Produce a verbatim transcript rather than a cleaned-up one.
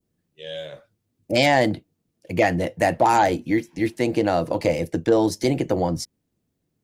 Yeah. And again, that that bye, you're you're thinking of, okay, if the Bills didn't get the ones,